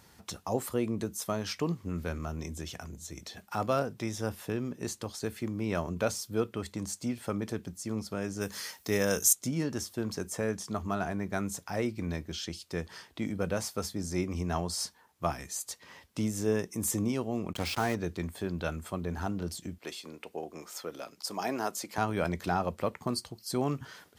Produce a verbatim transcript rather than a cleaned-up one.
Aufregende zwei Stunden, wenn man ihn sich ansieht. Aber dieser Film ist doch sehr viel mehr und das wird durch den Stil vermittelt, beziehungsweise der Stil des Films erzählt nochmal eine ganz eigene Geschichte, die über das, was wir sehen, hinaus weist. Diese Inszenierung unterscheidet den Film dann von den handelsüblichen Drogenthrillern. Zum einen hat Sicario eine klare Plotkonstruktion